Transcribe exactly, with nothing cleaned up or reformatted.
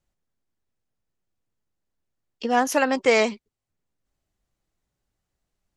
Iván, solamente